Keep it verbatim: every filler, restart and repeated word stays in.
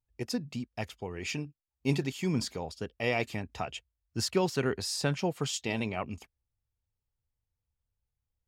It's a deep exploration into the human skills that A I can't touch, the skills that are essential for standing out in